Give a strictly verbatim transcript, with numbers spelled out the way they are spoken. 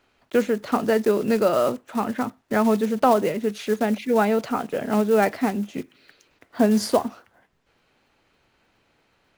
就是躺在就那个床上，然后就是到点去吃饭，吃完又躺着，然后就来看剧，很爽。